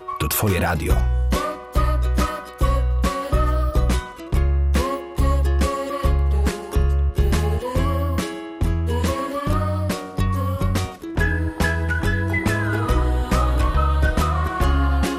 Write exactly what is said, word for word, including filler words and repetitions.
To twoje radio.